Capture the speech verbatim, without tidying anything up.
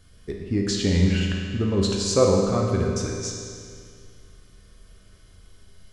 He exchanged the most subtle confidences.